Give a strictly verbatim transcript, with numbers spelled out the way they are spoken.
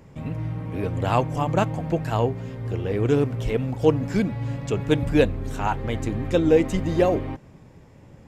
เรื่องราวความรักของพวกเขาก็เลยเริ่มเข้มข้นขึ้นจนเพื่อนๆคาดไม่ถึงกันเลยทีเดียว